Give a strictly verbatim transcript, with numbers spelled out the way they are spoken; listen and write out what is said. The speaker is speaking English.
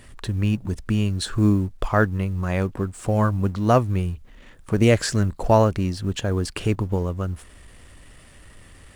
to meet with beings who, pardoning my outward form, would love me for the excellent qualities which I was capable of unfolding.